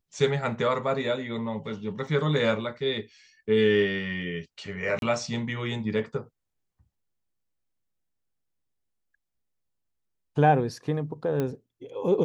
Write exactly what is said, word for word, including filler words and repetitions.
semejante barbaridad. Digo, no, pues yo prefiero leerla que, eh, que verla así en vivo y en directo. Claro, es que en épocas, o,